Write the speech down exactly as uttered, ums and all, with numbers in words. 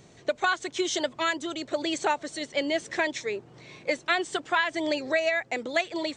The prosecution of on-duty police officers in this country is unsurprisingly rare and blatantly